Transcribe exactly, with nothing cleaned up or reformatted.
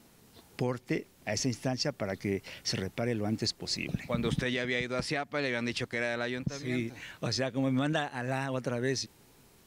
porte a esa instancia para que se repare lo antes posible. Cuando usted ya había ido a Ciapa, le habían dicho que era del ayuntamiento. Sí, o sea, como me manda Alá otra vez.